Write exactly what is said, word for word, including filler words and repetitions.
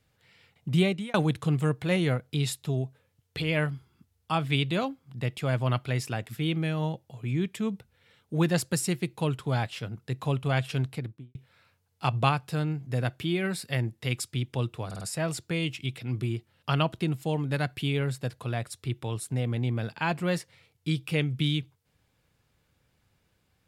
The idea with ConvertPlayer is to pair a video that you have on a place like Vimeo or YouTube with a specific call to action. The call to action can be a button that appears and takes people to a sales page. It can be an opt-in form that appears that collects people's name and email address. It can be